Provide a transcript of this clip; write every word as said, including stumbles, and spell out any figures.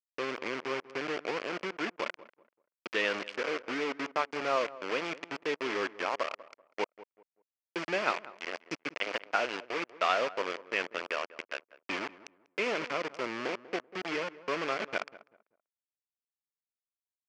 phone, Android, Tinder, or M P three player. Today on the show, we will be talking about when you can disable your Java. Or now, and how to voice dial from a Samsung Galaxy S two, and how to send multiple P D Fs from an iPad.